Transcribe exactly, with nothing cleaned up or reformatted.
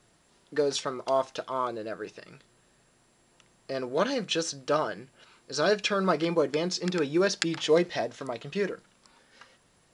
goes from off to on and everything. And what I've just done is I've turned my Game Boy Advance into a U S B joypad for my computer.